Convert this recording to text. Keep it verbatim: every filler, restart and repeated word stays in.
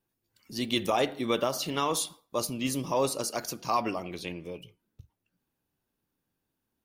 Sie geht weit über das hinaus, was in diesem Haus als akzeptabel angesehen wird.